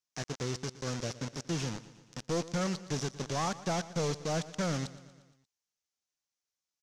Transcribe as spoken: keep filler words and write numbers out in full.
as a basis for investment decision. For full terms, visit theblock dot co slash terms